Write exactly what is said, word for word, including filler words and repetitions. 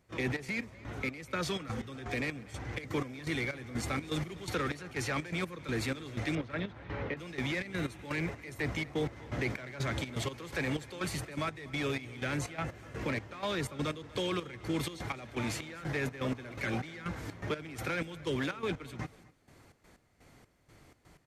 Es decir, en esta zona donde tenemos economías ilegales, donde están los grupos terroristas que se han venido fortaleciendo en los últimos años, es donde vienen y nos ponen este tipo de cargas aquí. Nosotros tenemos todo el sistema de videovigilancia conectado y estamos dando todos los recursos a la policía desde donde la alcaldía puede administrar. Hemos doblado el presupuesto.